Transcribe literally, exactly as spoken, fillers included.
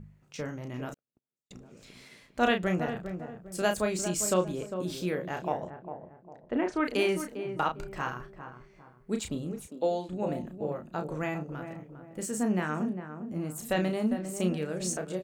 German and other. Thought I'd bring that up. So that's why you see Soviet here at all. The next word is babka, which means old woman or a grandmother. This is a noun, and it's feminine, singular, subject,